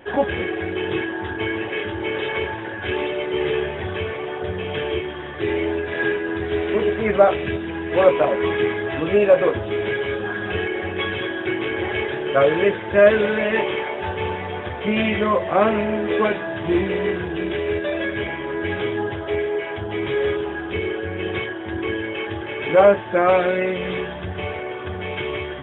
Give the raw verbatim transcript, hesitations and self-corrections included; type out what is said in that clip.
Positiva Voltaire duemiladodici. Dalle stelle fino al quattro. La sai